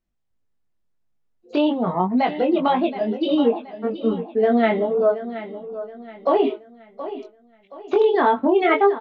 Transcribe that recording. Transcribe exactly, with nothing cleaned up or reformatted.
จริงเหรอแบบไม่ใช่บอเห็นบางที่อะอืมอืมเรื่องงานเรื่องรถโอ้ยจริงเหรอเฮ้ยนาต้อง